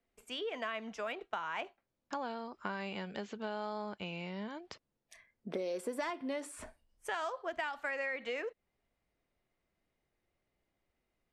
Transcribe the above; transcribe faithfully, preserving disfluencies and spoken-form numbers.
And I'm joined by... Hello, I am Isabel, and... This is Agnes. So, without further ado...